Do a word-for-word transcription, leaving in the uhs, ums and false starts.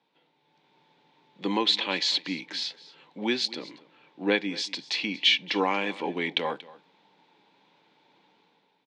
The Most High speaks, wisdom readies to teach, drive away dark.